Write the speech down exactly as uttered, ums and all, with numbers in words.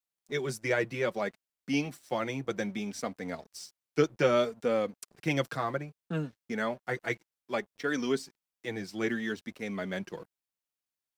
It was the idea of like being funny, but then being something else. The the the king of comedy, mm. you know, I, I like Jerry Lewis in his later years became my mentor.